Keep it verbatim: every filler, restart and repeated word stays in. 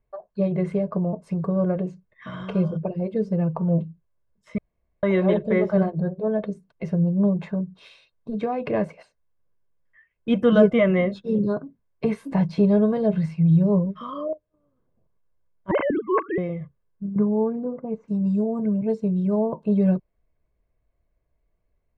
Y ahí decía como cinco dólares, que eso ¡Ah! para ellos era como, Sí, diez mil obviamente uno pesos. ganando en dólares, eso no es mucho. Y yo, ay, gracias. ¿Y tú Y lo esta tienes? china, esta china no me la recibió. ¡Ah! Sí. No lo recibió, no lo recibió. Y yo era